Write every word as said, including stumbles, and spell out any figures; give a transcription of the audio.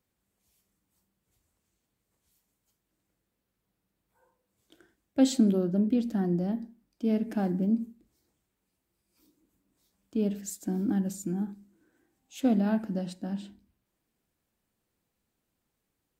Başını doladım. Bir tane de diğer kalbin diğer fıstığın arasına şöyle arkadaşlar